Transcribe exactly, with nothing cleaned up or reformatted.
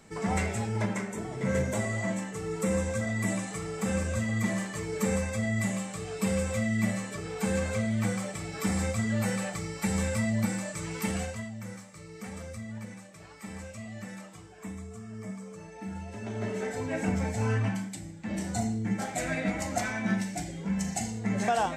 Para.